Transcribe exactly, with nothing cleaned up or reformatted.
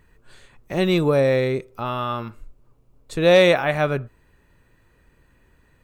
Anyway, um, today I have a